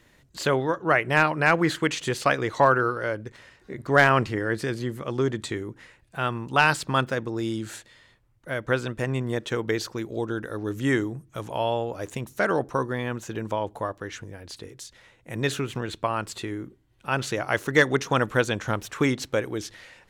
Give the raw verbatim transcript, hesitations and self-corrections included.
So right now, now we switch to slightly harder uh, ground here, as, as you've alluded to. Um, last month, I believe, uh, President Peña Nieto basically ordered a review of all, I think, federal programs that involve cooperation with the United States. And this was in response to, honestly, I forget which one of President Trump's tweets, but it was